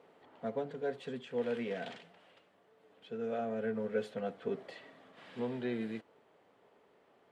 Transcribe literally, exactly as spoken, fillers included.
Ma quanto carcere ci vuole? Se doveva avere un resto a tutti. Non devi dire.